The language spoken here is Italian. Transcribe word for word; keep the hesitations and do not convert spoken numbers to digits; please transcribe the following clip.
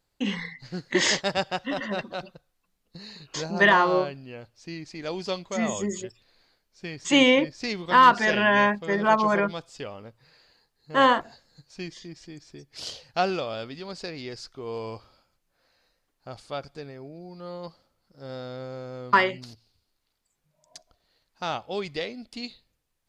La Bravo. lavagna. Sì, sì, la uso Sì, ancora sì, sì. oggi. Sì, sì, Sì? sì, sì, quando Ah, per, insegno, per il quando faccio lavoro. formazione. Eh, Ah, sì, sì, sì, sì. Allora, vediamo se riesco a fartene uno. vai. Ehm, Ah, ho i denti?